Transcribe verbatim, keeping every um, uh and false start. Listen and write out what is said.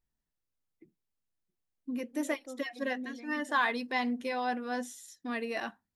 कितने सही तो स्टेप फिर रहते हैं मैं उसमें, साड़ी पहन के और बस मर गया।